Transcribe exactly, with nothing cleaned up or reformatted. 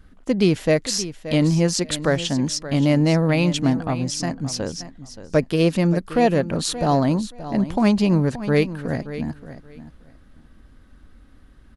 the defects in his expressions and in the arrangement of his sentences, but gave him the credit of spelling and pointing with great correctness.